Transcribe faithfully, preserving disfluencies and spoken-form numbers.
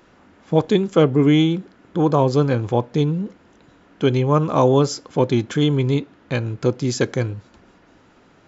fourteen February two thousand fourteen, twenty one hours forty three minutes and thirty Seconds.